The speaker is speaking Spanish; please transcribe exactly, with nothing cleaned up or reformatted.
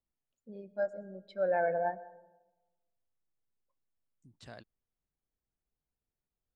Sí, fue hace mucho, la verdad. Chale.